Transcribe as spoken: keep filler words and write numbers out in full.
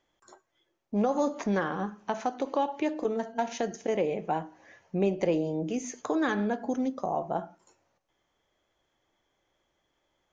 Novotná ha fatto coppia con Natasha Zvereva, mentre Hingis con Anna Kurnikova.